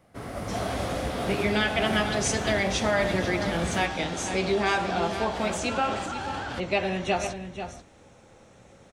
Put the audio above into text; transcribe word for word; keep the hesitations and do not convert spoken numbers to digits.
That you're not going to have to sit there and charge every ten seconds. They do have a four-point seatbelt. They've got an adjustment.